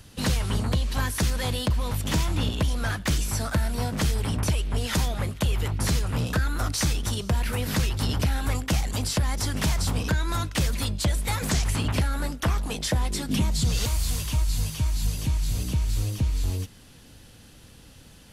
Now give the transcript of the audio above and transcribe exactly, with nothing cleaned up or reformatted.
Yeah, me, me plus you, that equals candy. Be my beast, so I'm your beauty. Take me home and give it to me. I'm not cheeky, but real freaky. Come and get me, try to catch me. I'm not guilty, just damn sexy. Come and get me, try to catch me. Catch me, catch me, catch me, catch me, catch me, catch me, catch me.